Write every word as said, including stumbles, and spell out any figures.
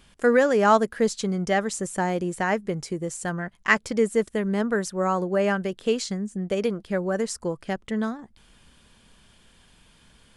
For really all the Christian Endeavor societies I've been to this summer acted as if their members were all away on vacations and they didn't care whether school kept or not.